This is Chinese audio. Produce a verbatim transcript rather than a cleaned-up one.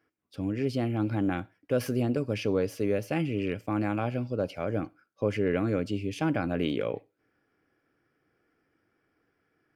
从日线上看呢，这四天都可视为四月三十日放量拉升后的调整，后市仍有继续上涨的理由。